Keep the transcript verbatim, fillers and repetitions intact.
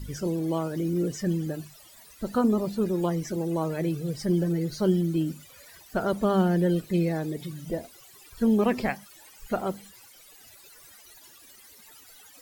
صلى الله عليه وسلم، فقام رسول الله صلى الله عليه وسلم يصلي فأطال القيام جدا، ثم ركع